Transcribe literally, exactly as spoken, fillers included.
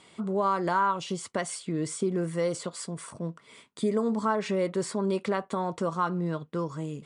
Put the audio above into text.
Un bois large et spacieux s'élevait sur son front, qu'il ombrageait de son éclatante ramure dorée.